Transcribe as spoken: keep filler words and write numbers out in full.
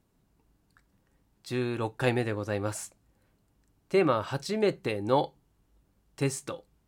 じゅうろっかいめでございます。テーマは初めてのテスト